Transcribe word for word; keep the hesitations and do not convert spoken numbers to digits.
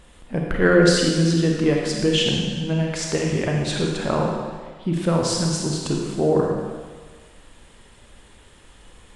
At Paris, he visited the exhibition, and the next day at his hotel, he fell senseless to the floor.